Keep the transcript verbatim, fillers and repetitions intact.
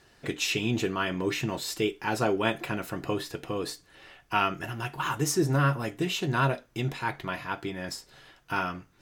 a change in my emotional state as I went kind of from post to post. Um, and I'm like, wow, this is not like, this should not impact my happiness. Um,